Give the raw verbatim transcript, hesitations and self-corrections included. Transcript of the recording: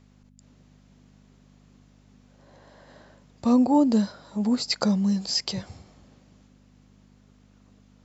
погода в усть камынске